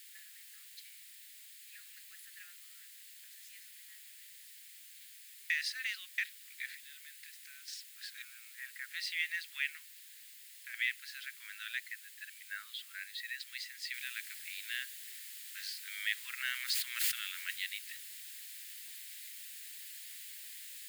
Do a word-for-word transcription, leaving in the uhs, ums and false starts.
tarde, noche, y luego me cuesta trabajo dormir. No sé si eso tenga que ver. Es azúcar, porque finalmente estás, pues el, el café si bien es bueno, también pues es recomendable que en determinados horarios, si eres muy sensible a la cafeína, pues mejor nada más tomártelo a la mañanita.